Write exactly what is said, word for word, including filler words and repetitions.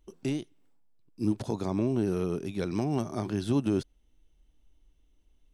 Et nous programmons euh, également un réseau de